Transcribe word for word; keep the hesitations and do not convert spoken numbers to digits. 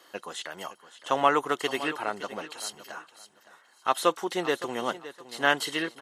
것이라며 정말로 그렇게 되길 바란다고 밝혔습니다. 앞서 푸틴 대통령은 지난 칠 일